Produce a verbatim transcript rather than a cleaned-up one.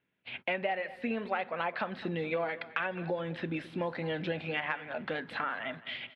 And that it seems like when I come to New York, I'm going to be smoking and drinking and having a good time.